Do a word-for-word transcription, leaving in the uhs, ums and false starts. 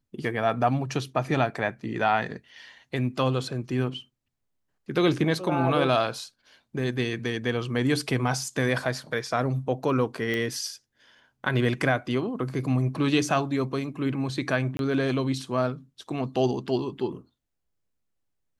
y que da, da mucho espacio a la creatividad eh, en todos los sentidos. Siento que el cine es como uno de Claro, las de, de, de, de los medios que más te deja expresar un poco lo que es a nivel creativo, porque como incluyes audio, puede incluir música, incluye lo visual, es como todo, todo, todo.